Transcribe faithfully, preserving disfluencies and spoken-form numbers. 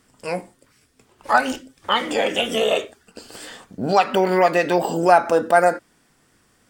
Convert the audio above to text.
Ай, ай, ай, ай, ай. Вот уроды двухлапые пара.